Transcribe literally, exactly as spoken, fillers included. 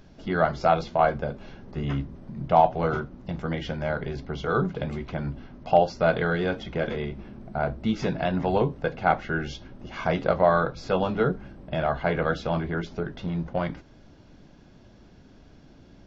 Here I'm satisfied that the Doppler information there is preserved, and we can pulse that area to get a, a decent envelope that captures the height of our cylinder, and our height of our cylinder here is thirteen point five.